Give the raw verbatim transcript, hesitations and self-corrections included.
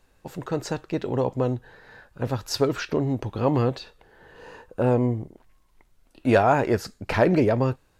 auf ein Konzert geht oder ob man einfach zwölf Stunden Programm hat. Ähm, ja, jetzt kein Gejammer,